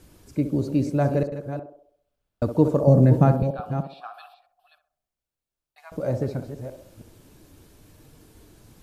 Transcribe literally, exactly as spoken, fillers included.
इसकी उसकी इस्लाह करे, कुफ्र और निफाक के काम में शामिल है। तो ऐसे शख्स है